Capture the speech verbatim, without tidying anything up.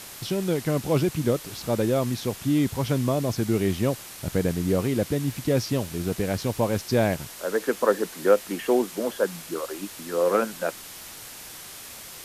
mentionne qu'un projet pilote sera d'ailleurs mis sur pied prochainement dans ces deux régions afin d'améliorer la planification des opérations forestières. Avec le projet pilote, les choses vont s'améliorer. Il y aura une